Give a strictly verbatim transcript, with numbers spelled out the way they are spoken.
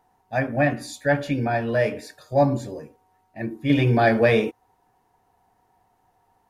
I went, stretching my legs clumsily and feeling my way